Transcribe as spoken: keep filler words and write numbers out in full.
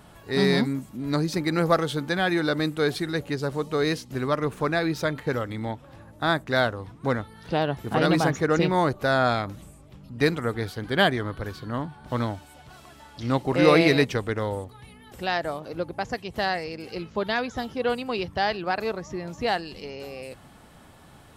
Eh, uh-huh. Nos dicen que no es Barrio Centenario, lamento decirles que esa foto es del barrio Fonavi San Jerónimo. Ah, claro. Bueno, claro, el Fonavi San Jerónimo sí. está dentro de lo que es Centenario, me parece, ¿no? ¿O no? No ocurrió eh, ahí el hecho, pero... Claro, lo que pasa es que está el, el Fonavi San Jerónimo y está el barrio residencial. Eh,